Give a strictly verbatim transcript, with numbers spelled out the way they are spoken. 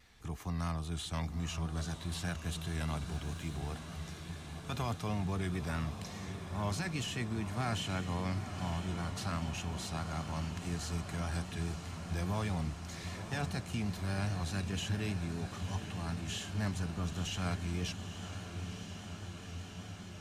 Mikrofonnál az Összhang műsorvezető szerkesztője Nagybodó Tibor. A tartalomból röviden. Az egészségügy válsága a világ számos országában érzékelhető, de vajon? Eltekintve az egyes régiók aktuális nemzetgazdasági és